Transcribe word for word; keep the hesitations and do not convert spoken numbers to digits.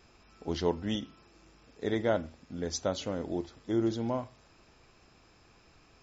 Aujourd'hui, regarde les stations et autres. Heureusement,